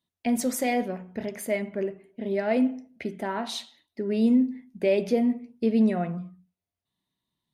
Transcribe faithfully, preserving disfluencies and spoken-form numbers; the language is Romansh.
En Surselva, per exempel, Riein, Pitasch, Duin, Degen e Vignogn.